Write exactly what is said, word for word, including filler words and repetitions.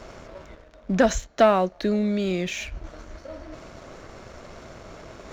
достал ты умеешь